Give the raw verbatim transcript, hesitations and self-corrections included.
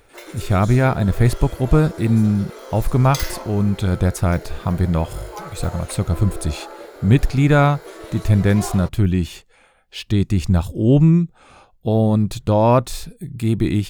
Ich habe ja eine Facebook-Gruppe in, aufgemacht und äh, derzeit haben wir noch, ich sage mal, ca. fünfzig Mitglieder. Die Tendenz natürlich stetig nach oben und dort gebe ich